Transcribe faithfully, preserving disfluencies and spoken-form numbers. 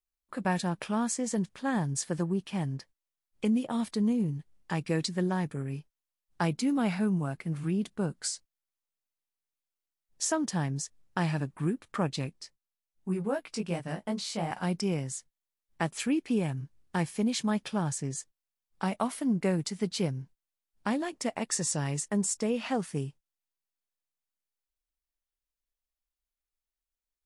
About our classes and plans for the weekend. In the afternoon, I go to the library. I do my homework and read books. Sometimes, I have a group project. We work together and share ideas. At three p.m., I finish my classes. I often go to the gym. I like to exercise and stay healthy.